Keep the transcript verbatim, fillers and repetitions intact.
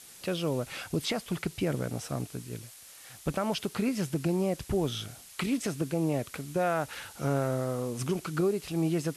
тяжелая. Вот сейчас только первая на самом-то деле. Потому что кризис догоняет позже. Кризис догоняет, когда э, с громкоговорителями ездят